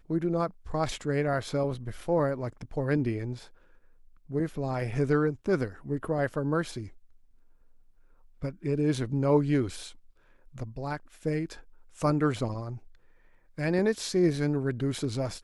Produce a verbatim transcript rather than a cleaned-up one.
We do not prostrate ourselves before it like the poor Indians. We fly hither and thither. We cry for mercy. But it is of no use. The black fate thunders on, and in its season reduces us